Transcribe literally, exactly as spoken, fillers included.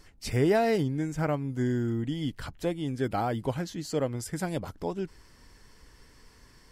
제야에 있는 사람들이 갑자기 이제 나 이거 할 수 있어라면서 세상에 막 떠들